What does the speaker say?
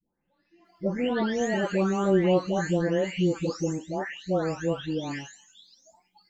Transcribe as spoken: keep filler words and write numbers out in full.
És una línia de retornar la igualtat de drets i oportunitats per a les lesbianes.